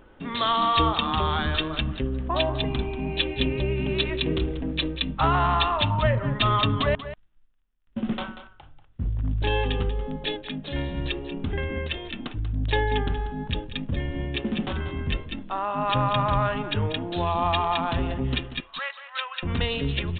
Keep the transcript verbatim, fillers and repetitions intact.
Smile for me. Oh, where my red. I know why. Red rose made you